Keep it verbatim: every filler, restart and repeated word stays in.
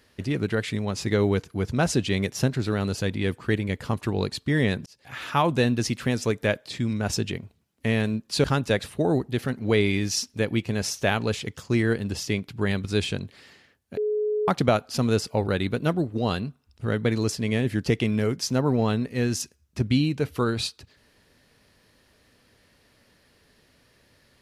idea of the direction he wants to go with, with messaging. It centers around this idea of creating a comfortable experience. How then does he translate that to messaging? And so context, four different ways that we can establish a clear and distinct brand position. I talked about some of this already, but number one, for everybody listening in, if you're taking notes, number one is to be the first